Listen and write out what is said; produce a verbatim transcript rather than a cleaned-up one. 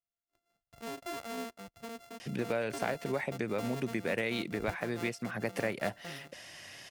بيبقى ساعات الواحد بيبقى موده بيبقى رايق، بيبقى حابب يسمع حاجات رايقة.